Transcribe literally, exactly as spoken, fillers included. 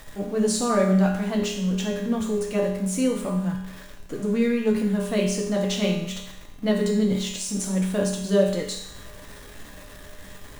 with a sorrow and apprehension which I could not altogether conceal from her, that the weary look in her face had never changed, never diminished since I had first observed it.